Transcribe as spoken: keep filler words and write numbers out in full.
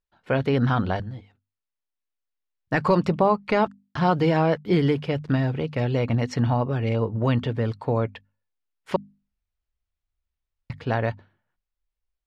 för att inhandla en ny. När jag kom tillbaka hade jag i likhet med övriga lägenhetsinnehavare i Winterville Court fått mäklare